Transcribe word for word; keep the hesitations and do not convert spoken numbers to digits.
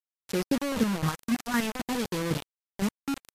ベースボールもまとめは描かれており、